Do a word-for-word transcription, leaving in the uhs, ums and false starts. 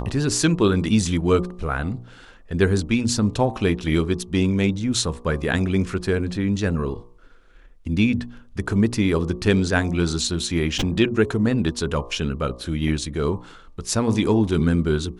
It is a simple and easily worked plan, and there has been some talk lately of its being made use of by the angling fraternity in general. Indeed, the committee of the Thames Anglers Association did recommend its adoption about two years ago, but some of the older members